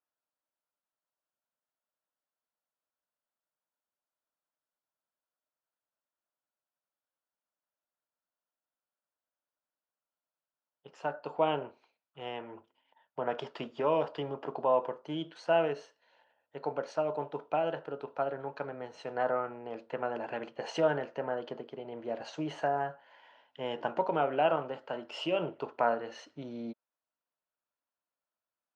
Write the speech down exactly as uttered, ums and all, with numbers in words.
Exacto, Juan. Em, bueno, aquí estoy yo, estoy muy preocupado por ti, tú sabes. He conversado con tus padres, pero tus padres nunca me mencionaron el tema de la rehabilitación, el tema de que te quieren enviar a Suiza. Eh, tampoco me hablaron de esta adicción tus padres.